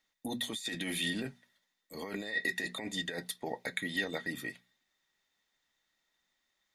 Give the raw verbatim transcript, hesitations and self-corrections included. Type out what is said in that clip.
Outre ces deux villes, Renaix était candidate pour accueillir l'arrivée.